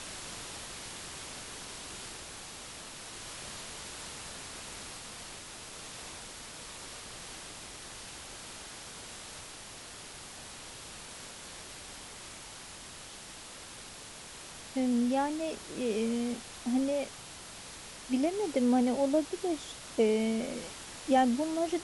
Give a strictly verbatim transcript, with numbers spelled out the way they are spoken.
Em, Yani e, hani bilemedim, hani olabilir. E, yani bunları